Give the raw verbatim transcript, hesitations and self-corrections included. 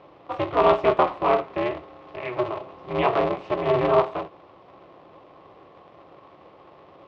informació tan fuerte, eh, bueno, mi aprendizaje me ayudó bastante.